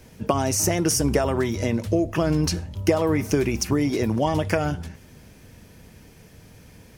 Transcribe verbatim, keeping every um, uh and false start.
by Sanderson Gallery in Auckland, Gallery thirty-three in Wanaka,